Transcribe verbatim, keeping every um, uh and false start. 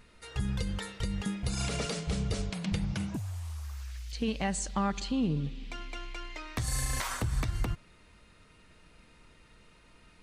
T S R Team.